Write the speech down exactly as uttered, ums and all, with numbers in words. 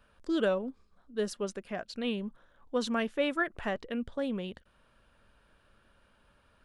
Pluto, this was the cat's name, was my favorite pet and playmate.